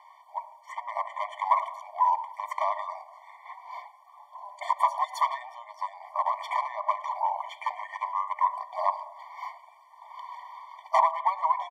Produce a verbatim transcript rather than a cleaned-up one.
Und Flipping habe ich gar nicht gemacht in diesem Urlaub, elf Tage lang. Ich habe fast nichts von der Insel gesehen, aber ich kenne ja Baltimore auch. Ich kenne ja jede Möwe dort mit Namen. Aber wir wollen ja heute